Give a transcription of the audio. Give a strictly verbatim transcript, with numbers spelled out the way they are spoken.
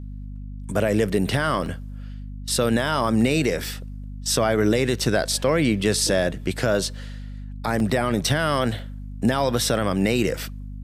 but I lived in town. So now I'm native. So I related to that story you just said, because I'm down in town. Now all of a sudden I'm native.